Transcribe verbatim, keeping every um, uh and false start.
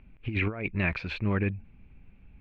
"He's right," Naxa snorted.